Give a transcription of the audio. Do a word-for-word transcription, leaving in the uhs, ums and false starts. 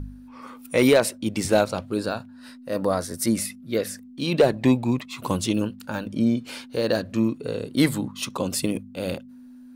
Uh, yes, he deserves appraisal, uh, but as it is, yes, he that do good should continue, and he uh, that do uh, evil should continue. Uh,